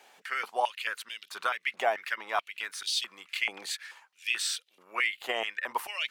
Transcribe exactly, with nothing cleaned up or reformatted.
Perth Wildcats member today. Big game coming up against the Sydney Kings this weekend. And before I